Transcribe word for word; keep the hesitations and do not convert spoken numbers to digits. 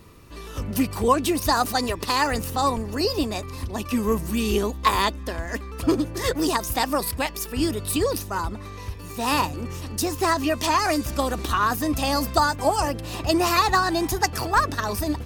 Record yourself on your parents' phone reading it like you're a real actor. We have several scripts for you to choose from. Then, just have your parents go to paws and tails dot org and head on into the clubhouse and